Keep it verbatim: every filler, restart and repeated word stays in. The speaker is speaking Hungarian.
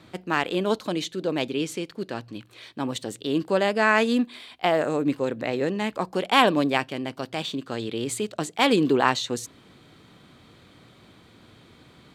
Már én otthon is tudom egy részét kutatni. Na most az én kollégáim, amikor bejönnek, akkor elmondják ennek a technikai részét az elinduláshoz.